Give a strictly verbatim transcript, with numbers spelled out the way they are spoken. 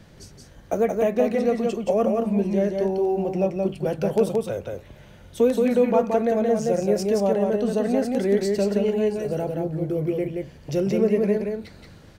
अगर टैकल की जगह कुछ और मूव मिल जाए तो मतलब कुछ बेहतर हो सकता है। सो इस वीडियो में बात करने वाले हैं ज़र्नियस के बारे में। तो ज़र्नियस के रेट्स चल रही हैं, अगर आप लोग वीडियो अभी जल्दी में देख रहे हैं